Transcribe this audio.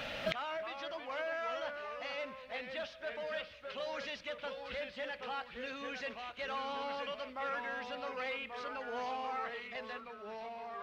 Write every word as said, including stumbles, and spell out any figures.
Garbage of the world. And, and just before it closes, get the ten o'clock news and get all of the murders and the rapes and the war, and then the war.